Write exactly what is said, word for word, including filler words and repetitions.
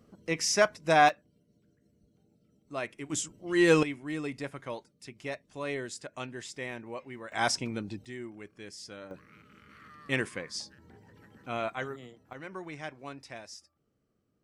except that, like, it was really, really difficult to get players to understand what we were asking them to do with this uh, interface. Uh, I, re I remember we had one test